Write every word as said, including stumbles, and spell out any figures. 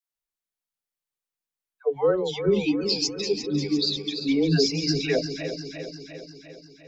The word "Judy" is still used to mean the sea's clear.